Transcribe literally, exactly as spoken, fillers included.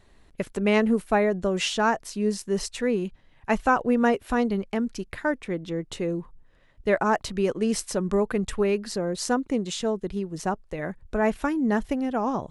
If the man who fired those shots used this tree, I thought we might find an empty cartridge or two. There ought to be at least some broken twigs or something to show that he was up there, but I find nothing at all.